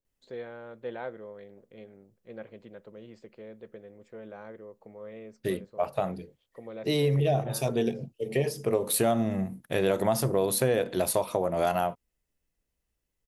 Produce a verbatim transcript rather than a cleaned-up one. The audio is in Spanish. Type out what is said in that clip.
sea del agro en, en, en Argentina? Tú me dijiste que dependen mucho del agro, cómo es, cuáles Sí, son bastante. como las Y industrias mira, o sea, de grandes. lo que es producción, eh, de lo que más se produce, la soja, bueno, gana